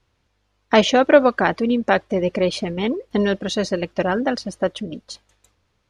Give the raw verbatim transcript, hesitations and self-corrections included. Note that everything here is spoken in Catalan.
Això ha provocat un impacte de creixement en el procés electoral dels Estats Units.